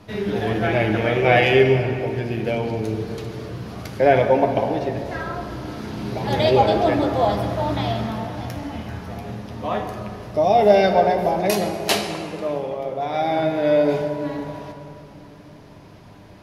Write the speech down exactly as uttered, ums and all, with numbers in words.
Cái này là mấy ngày em còn cái gì đâu. Cái này là có mặt bóng ấy chị. Ở đây có cái nguồn một của Zippo này nó có có ở đây bọn em bán hết rồi. Đồ ba